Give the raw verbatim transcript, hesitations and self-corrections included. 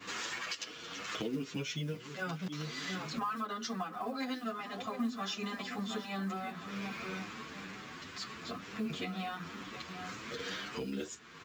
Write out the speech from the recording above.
Trocknungsmaschine? Ja. ja, das malen wir dann schon mal ein Auge hin, wenn meine Trocknungsmaschine nicht funktionieren will. So ein Pünktchen hier. Warum lässt